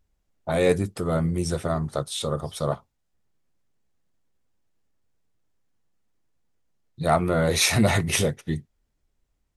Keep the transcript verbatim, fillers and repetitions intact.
هي دي بتبقى الميزة فعلا بتاعت الشراكة بصراحة. يا عم ماشي، أنا هجيلك فيه.